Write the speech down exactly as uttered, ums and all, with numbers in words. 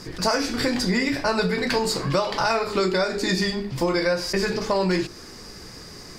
Het huisje begint er hier aan de binnenkant wel aardig leuk uit te zien. Voor de rest is het nog wel een beetje